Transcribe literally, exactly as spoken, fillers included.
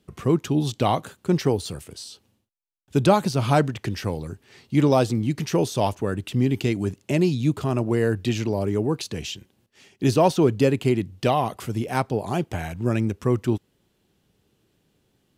a Pro Tools dock control surface. The dock is a hybrid controller utilizing uControl software to communicate with any Yukon-aware digital audio workstation. It is also a dedicated dock for the Apple iPad running the Pro Tools